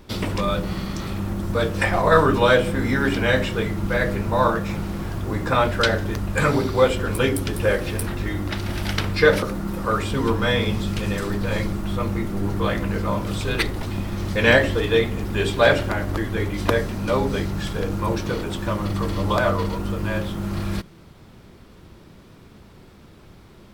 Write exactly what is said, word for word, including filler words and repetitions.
But, but however, the last few years, and actually back in March, we contracted with Western Leak Detection to check our sewer mains and everything. Some people were blaming it on the city. And actually, they this last time through, they detected no leaks, that most of it's coming from the laterals, and that's